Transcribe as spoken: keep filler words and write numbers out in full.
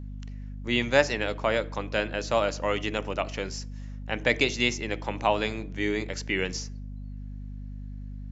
We invest in acquired content as well as original productions, and package this in a compelling viewing experience.